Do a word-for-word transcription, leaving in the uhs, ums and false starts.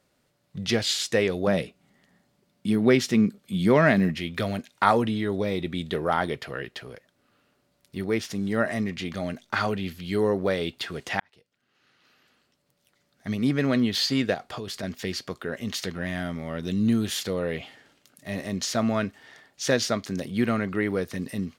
just stay away. You're wasting your energy going out of your way to be derogatory to it. You're wasting your energy going out of your way to attack it. I mean, even when you see that post on Facebook or Instagram or the news story, and, and someone says something that you don't agree with, and, and